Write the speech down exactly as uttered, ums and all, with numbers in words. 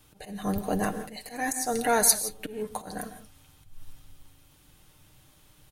پنهان کنم. بهتر است آن را از خود دور کنم.